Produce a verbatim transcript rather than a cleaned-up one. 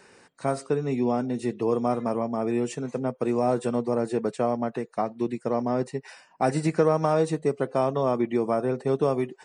ખાસ કરીને યુવાનને જે ઢોરમાર મારવામાં આવી રહ્યો છે અને તેમના પરિવારજનો દ્વારા જે બચાવવા માટે કાગદોદી કરવામાં આવે છે, આજીજી કરવામાં આવે છે, તે પ્રકારનો આ વિડીયો વાયરલ થયો હતો. આ